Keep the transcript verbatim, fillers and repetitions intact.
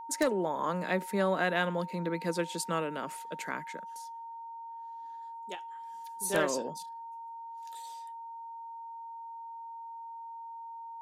It's get long, I feel, at Animal Kingdom because there's just not enough attractions. Yeah. So...